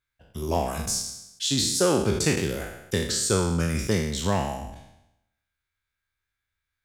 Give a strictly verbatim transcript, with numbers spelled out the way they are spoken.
Lawrence, she's so particular, thinks so many things wrong.